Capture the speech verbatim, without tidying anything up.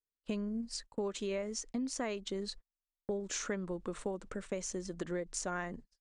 Kings, courtiers, and sages all tremble before the professors of the dread science.